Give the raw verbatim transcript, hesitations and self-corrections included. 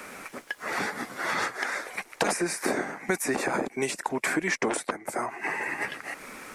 Das ist mit Sicherheit nicht gut für die Stoßdämpfer.